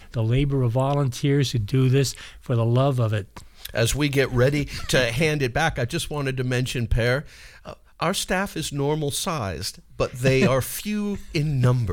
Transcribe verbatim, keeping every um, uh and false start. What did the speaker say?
the labor of volunteers who do this for the love of it. As we get ready to hand it back, I just wanted to mention, Per, uh, our staff is normal sized, but they are few in number.